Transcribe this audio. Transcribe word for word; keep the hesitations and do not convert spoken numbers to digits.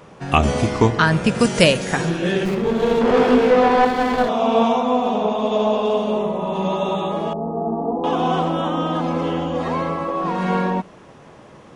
Antico. Anticoteca.